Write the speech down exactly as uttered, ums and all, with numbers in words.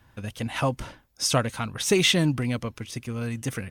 that can help start a conversation, bring up a particularly different